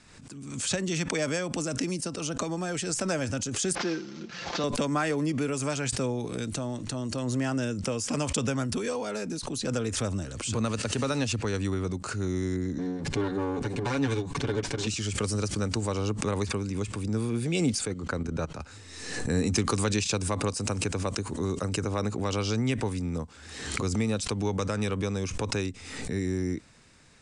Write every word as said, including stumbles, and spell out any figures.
wszędzie się pojawiają poza tymi, co to rzekomo mają się zastanawiać. Znaczy wszyscy, co to mają niby rozważać tą, tą, tą, tą zmianę, to stanowczo dementują, ale dyskusja dalej trwa w najlepsze. Bo nawet takie badania się pojawiły, według yy, którego, takie badania, według którego czterdzieści sześć procent respondentów uważa, że Prawo i Sprawiedliwość powinno wymienić swojego kandydata. Yy, I tylko dwadzieścia dwa procent ankietowanych, yy, ankietowanych uważa, że nie powinno go zmieniać. To było badanie robione już po tej yy,